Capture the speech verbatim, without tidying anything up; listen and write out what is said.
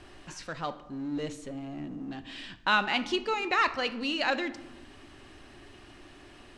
Ask for help, listen, um, and keep going back. Like we other